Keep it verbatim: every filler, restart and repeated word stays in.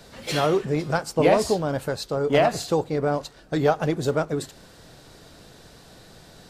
No, the, that's the yes. local manifesto. Yes. And that was talking about, uh, yeah, and it was about, it was